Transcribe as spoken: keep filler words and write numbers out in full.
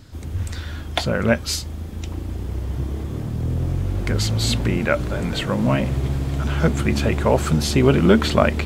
So let's get some speed up then this runway and hopefully take off and see what it looks like.